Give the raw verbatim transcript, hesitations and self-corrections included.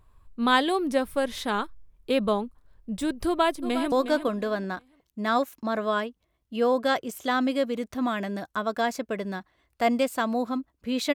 മാലോം ജഫർ ഷാ এবং যুদ্ধবাজ മെഹ്മൂദ് കൊണ്ടുവന്ന നൗഫ് മർവായ്, യോഗ ഇസ്ലാമിക വിരുദ്ധമാണെന്ന് അവകാശപ്പെടുന്ന തന്റെ സമൂഹം ഭീഷണിപ്പെടുത്തുകയായിരുന്നു.